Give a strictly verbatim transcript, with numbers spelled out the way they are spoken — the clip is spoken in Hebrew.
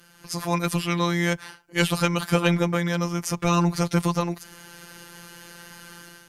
בצפון, איפה שלא יהיה. יש לכם מחקרים גם בעניין הזה, תספר לנו קצת, תפר אותנו קצת.